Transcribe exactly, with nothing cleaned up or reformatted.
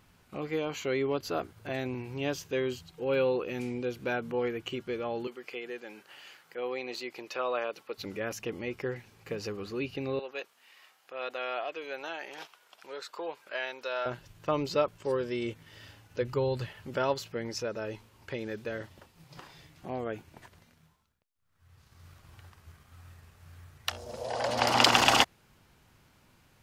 Okay, I'll show you what's up. And yes, there's oil in this bad boy to keep it all lubricated and going. As you can tell, I had to put some gasket maker because it was leaking a little bit. But uh, other than that, yeah, looks cool. And uh, thumbs up for the the gold valve springs that I painted there. Alright.